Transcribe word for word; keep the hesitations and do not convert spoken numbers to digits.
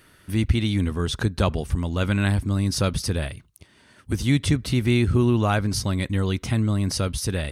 V P D universe could double from eleven point five million subs today. With YouTube T V, Hulu Live, and Sling at nearly ten million subs today,